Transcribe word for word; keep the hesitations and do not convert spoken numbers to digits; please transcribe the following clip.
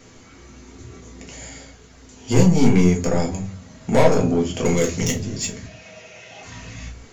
Я не имею права. Мало будут ругать меня дети.